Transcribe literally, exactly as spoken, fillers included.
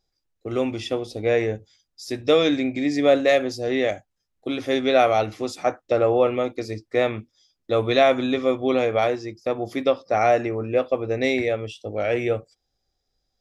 كلهم بيشربوا سجاير. بس الدوري الانجليزي بقى اللعب سريع، كل فريق بيلعب على الفوز حتى لو هو المركز الكام. لو بيلعب الليفربول هيبقى عايز يكسبه، في ضغط عالي واللياقة بدنية مش طبيعية.